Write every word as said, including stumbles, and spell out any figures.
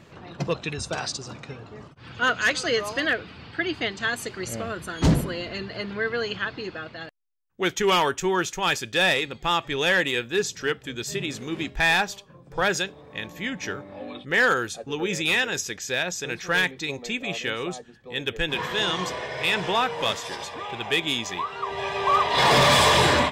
booked it as fast as I could. Uh, actually, it's been a pretty fantastic response, yeah. honestly, and, and we're really happy about that. With two-hour tours twice a day, the popularity of this trip through the city's movie past, present, and future mirrors Louisiana's success in attracting T V shows, independent films, and blockbusters to the Big Easy.